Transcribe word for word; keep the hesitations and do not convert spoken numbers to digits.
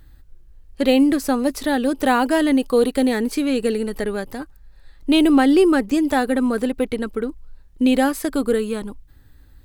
రెండు సంవత్సరాలు త్రాగాలనే కోరికని అణచివేయగలిగిన తరువాత, నేను మళ్ళీ మద్యం తాగడం మొదలుపెట్టినప్పుడు నిరాశకు గురయ్యాను.